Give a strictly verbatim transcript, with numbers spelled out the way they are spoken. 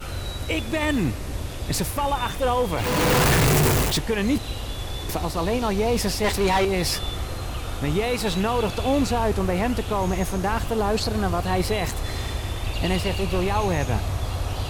Ik ben! En ze vallen achterover. Ze kunnen niet... Als alleen al Jezus zegt wie hij is. Maar Jezus nodigt ons uit om bij hem te komen en vandaag te luisteren naar wat hij zegt. En hij zegt, ik wil jou hebben.